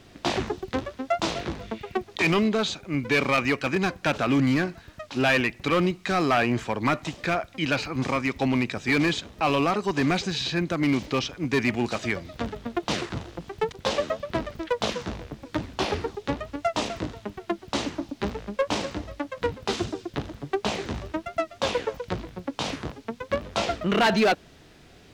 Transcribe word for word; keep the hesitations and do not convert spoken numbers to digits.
En ondas de Radiocadena Cataluña, la electrónica, la informática y las radiocomunicaciones a lo largo de más de sesenta minutos de divulgación. Radio